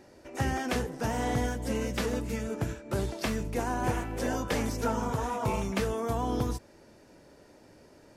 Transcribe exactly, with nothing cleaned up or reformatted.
An advantage of you, but you got to be strong.